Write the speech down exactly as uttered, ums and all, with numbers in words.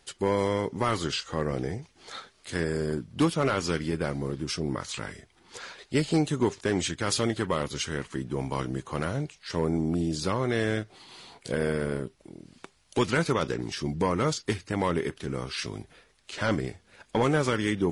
با ورزشکارانه که دو تا نظریه در موردشون مطرحه. یکی این که گفته میشه کسانی که ورزش حرفه‌ای دنبال میکنند چون میزان قدرت بدنیشون بالاست احتمال ابتلاشون کمه. اما نظریه دوم